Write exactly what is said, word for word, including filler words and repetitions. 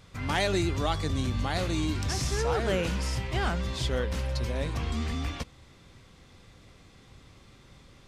Miley rocking the Miley Absolutely. Cyrus yeah. shirt today. Mm-hmm.